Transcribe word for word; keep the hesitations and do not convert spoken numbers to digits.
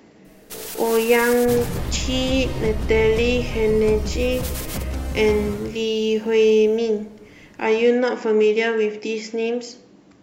Ouyang Chi, Natalie Hennechi, and Lee Huei Min. Are you not familiar with these names?